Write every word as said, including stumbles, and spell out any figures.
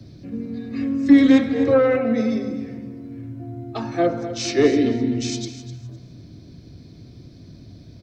Feel it burn me, I have changed.